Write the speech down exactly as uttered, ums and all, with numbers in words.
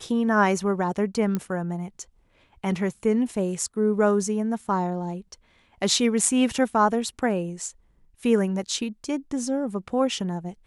keen eyes were rather dim for a minute, and her thin face grew rosy in the firelight as she received her father's praise, feeling that she did deserve a portion of it,